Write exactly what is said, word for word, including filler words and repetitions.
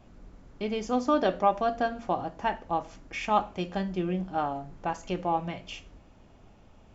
it is also the proper term for a type of shot taken during a basketball match